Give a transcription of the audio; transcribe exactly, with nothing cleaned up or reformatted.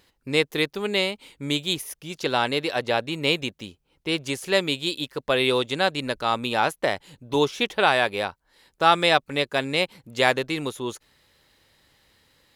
नेतृत्व ने मिगी इसगी चलाने दी अजादी नेईं दित्ती ते जिसलै मिगी इक परियोजना दी नाकामी आस्तै दोशी ठर्हाया गेआ तां में अपने कन्नै ज्यादती मसूस कीती।